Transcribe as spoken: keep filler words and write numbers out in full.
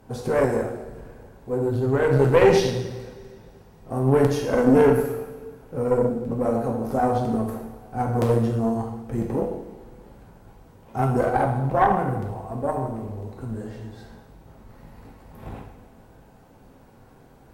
Australia, where there's a reservation on which uh, live uh, about a couple of thousand of Aboriginal people under abominable, abominable conditions.